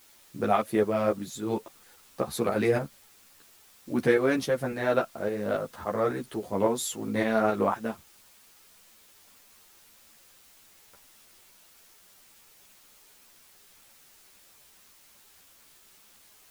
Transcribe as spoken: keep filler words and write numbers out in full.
بالعافية بقى بالذوق تحصل عليها. وتايوان شايفة ان هي لا، هي اتحررت وخلاص وان هي لوحدها.